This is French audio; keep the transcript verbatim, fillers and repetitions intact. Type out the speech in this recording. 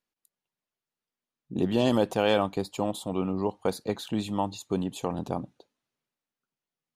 Les biens immatériels en question sont de nos jours presque exclusivement disponibles sur l'Internet.